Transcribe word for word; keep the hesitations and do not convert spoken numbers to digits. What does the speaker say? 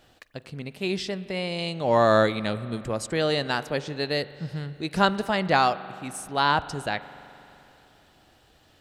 a communication thing, or, you know, he moved to Australia and that's why she did it. Mm-hmm. We come to find out he slapped his ex